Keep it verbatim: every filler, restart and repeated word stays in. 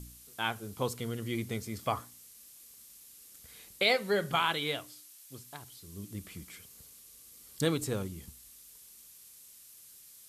after the post-game interview, he thinks he's fine. Everybody else was absolutely putrid. Let me tell you,